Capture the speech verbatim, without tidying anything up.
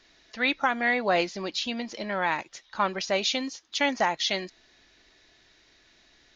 Three primary ways in which humans interact: conversations, transactions,